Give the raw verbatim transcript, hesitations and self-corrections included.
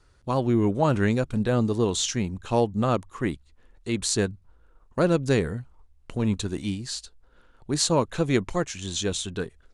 While we were wandering up and down the little stream called Knob Creek, Abe said, "Right up there," pointing to the east, "we saw a covey of partridges yesterday.